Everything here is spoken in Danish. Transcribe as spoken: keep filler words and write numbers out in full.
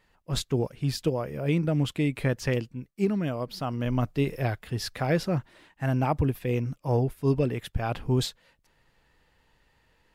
og stor historie. Og en, der måske kan tale den endnu mere op sammen med mig, det er Chris Kejser. Han er Napoli-fan og fodboldekspert hos